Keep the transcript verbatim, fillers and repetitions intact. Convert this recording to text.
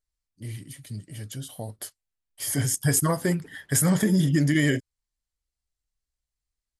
You, you can, you're just hot. There's, there's nothing, there's nothing you can do.